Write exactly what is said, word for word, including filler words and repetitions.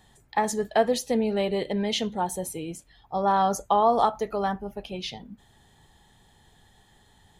as with other stimulated emission processes, allows all optical amplification.